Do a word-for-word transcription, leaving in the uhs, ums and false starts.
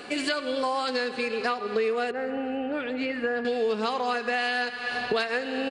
نعجز الله في الأرض ولن نعجزه هربا وأن